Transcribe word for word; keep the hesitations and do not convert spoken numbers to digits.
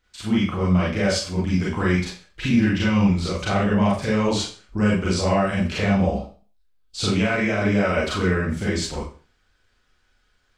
Next week, when my guest will be the great Peter Jones of Tiger Moth Tales, Red Bazaar, and Camel. So yada yada yada, Twitter and Facebook.